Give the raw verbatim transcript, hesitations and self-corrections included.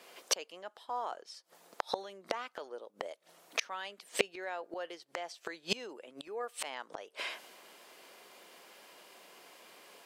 taking a pause, pulling back a little bit, trying to figure out what is best for you and your family.